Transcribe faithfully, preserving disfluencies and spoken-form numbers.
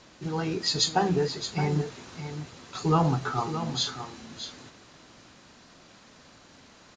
suspended in, in cloacums.